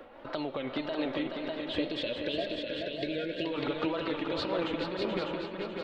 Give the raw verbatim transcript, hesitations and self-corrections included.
temukan kita nanti suatu saat kelak dengan keluarga-keluarga kita semua yang sudah meninggal.